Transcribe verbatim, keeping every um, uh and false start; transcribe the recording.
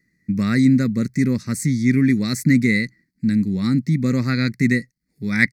ಬಾಯಿಂದ ಬರ್ತಿರೋ ಹಸಿ ಈರುಳ್ಳಿ ವಾಸನೆಗೆ ನಂಗೆ ವಾಂತಿ ಬರೋ ಹಾಗಾಗ್ತಿದೆ. ವ್ಯಾಕ್.